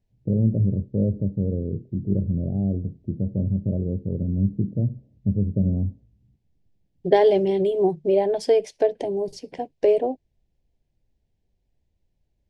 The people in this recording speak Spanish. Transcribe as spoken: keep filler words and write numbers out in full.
preguntas y respuestas sobre cultura general, quizás podemos hacer algo sobre música, no sé si te animas. Dale, me animo. Mira, no soy experta en música, pero